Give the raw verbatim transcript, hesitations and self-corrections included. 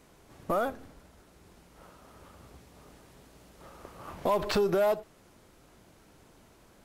Right? Up to that